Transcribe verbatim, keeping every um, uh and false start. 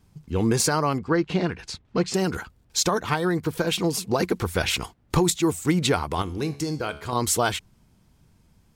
you'll miss out on great candidates like Sandra. Start hiring professionals like a professional. Post your free job on linkedin dot com slash